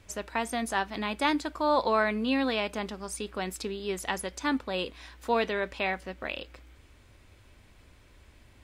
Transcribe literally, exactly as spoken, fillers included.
the presence of an identical or nearly identical sequence to be used as a template for the repair of the brake.